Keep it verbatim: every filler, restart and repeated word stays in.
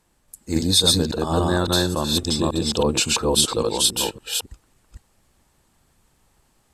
Elisabeth Ahnert war Mitglied im Deutschen Künstlerbund.